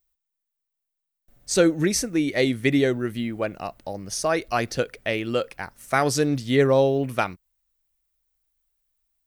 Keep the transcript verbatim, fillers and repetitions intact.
So recently a video review went up on the site. I took a look at thousand year old vampires.